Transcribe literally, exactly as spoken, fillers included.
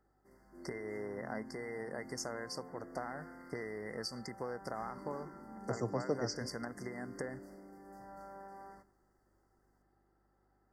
que hay que, hay que saber soportar, que es un tipo de trabajo, por supuesto, que la atención al cliente.